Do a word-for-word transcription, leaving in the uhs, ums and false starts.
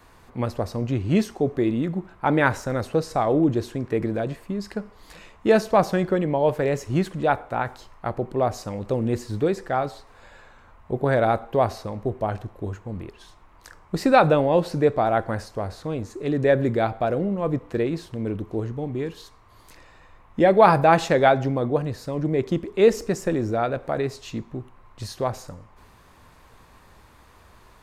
uma situação de risco ou perigo, ameaçando a sua saúde, a sua integridade física, e a situação em que o animal oferece risco de ataque à população. Então, nesses dois casos, ocorrerá atuação por parte do Corpo de Bombeiros. O cidadão, ao se deparar com essas situações, ele deve ligar para um nove três, número do Corpo de Bombeiros, e aguardar a chegada de uma guarnição, de uma equipe especializada para esse tipo de situação.